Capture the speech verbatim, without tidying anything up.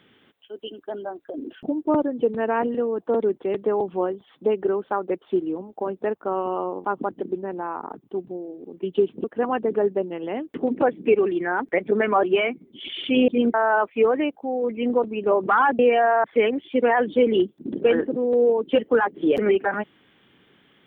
și din când în când. Cumpăr în general tărâțe de ovăz, de grâu sau de psyllium. Consider că fac foarte bine la tubul digestiv. Crema de gălbenele. Cumpăr spirulină pentru memorie și fiole cu ginkgo biloba, de sel și royal jelly pentru circulație.